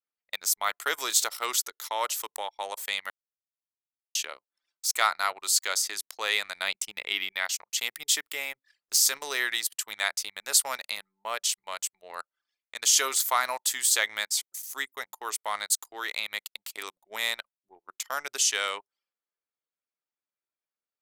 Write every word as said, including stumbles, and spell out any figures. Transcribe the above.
and it's my privilege to host the College Football Hall of Famer show. Scott and I will discuss his play in the nineteen eighty National Championship game, the similarities between that team and this one, and much, much more. In the show's final two segments, frequent correspondents Corey Amick and Caleb Gwynn will return to the show